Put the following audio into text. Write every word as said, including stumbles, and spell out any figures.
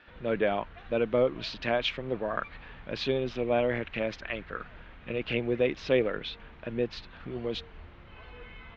no doubt, that a boat was detached from the bark as soon as the latter had cast anchor, and it came with eight sailors, amidst whom was